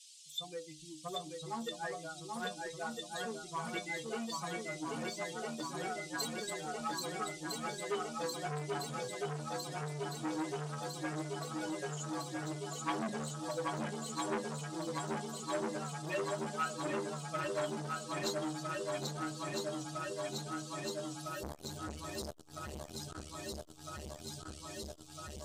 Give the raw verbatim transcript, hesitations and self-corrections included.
समयदेखि कलम चलाउँदै आएका आएका